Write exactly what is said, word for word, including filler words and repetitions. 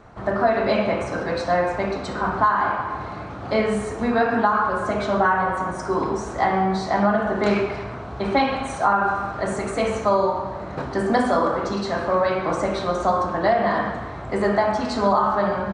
The code of ethics with which they're expected to comply is we work a lot with sexual violence in schools, and, and one of the big effects of a successful dismissal of a teacher for rape or sexual assault of a learner is that that teacher will often